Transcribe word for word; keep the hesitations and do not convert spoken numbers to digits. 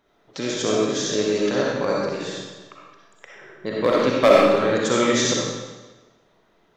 ত্রিশ চল্লিশ এই দিকটা পঁয়ত্রিশ। এরপর তিপ্পান্ন, চল্লিশ